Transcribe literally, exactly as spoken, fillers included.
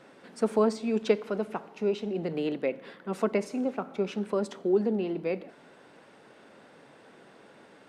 So first you check for the fluctuation in the nail bed. Now for testing the fluctuation, first hold the nail bed